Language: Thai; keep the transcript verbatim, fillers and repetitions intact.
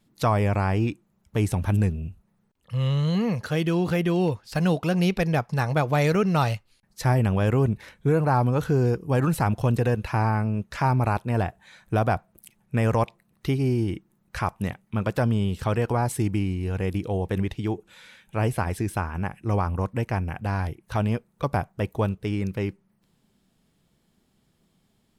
Joyride ปีสองพันหนึ่งอืมเคยดูเคยดูสนุกเรื่องนี้เป็นแบบหนังแบบวัยรุ่นหน่อยใช่หนังวัยรุ่นเรื่องราวมันก็คือวัยรุ่นสามคนจะเดินทางข้ามรัฐเนี่ยแหละแล้วแบบในรถที่ขับเนี่ยมันก็จะมีเขาเรียกว่า ซี บี Radio เป็นวิทยุไร้สายสื่อสารอะระหว่างรถด้วยกันอะได้คราวนี้ก็แบบไปกวนตีนไป